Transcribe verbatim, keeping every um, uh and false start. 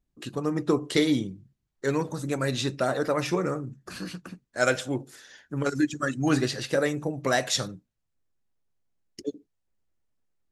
que quando eu me toquei, eu não conseguia mais digitar, eu tava chorando. Era tipo, uma das últimas músicas, acho que era In Complexion.